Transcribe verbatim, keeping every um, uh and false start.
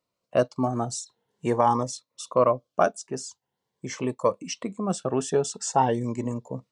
Etmonas Ivanas Skoropadskis išliko ištikimas Rusijos sąjungininku.